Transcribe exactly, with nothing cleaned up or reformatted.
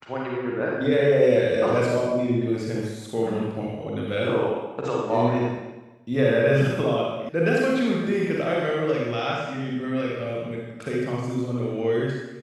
twenty meter bet? Yeah, yeah, yeah, yeah, that's all he needed to do is hit a score one point on the bet. So, that's a And lot. then yeah, that is a lot. That that's what you would think, 'cause I remember, like, last year, you remember, like, uh, when Klay Thompson was on the Warriors?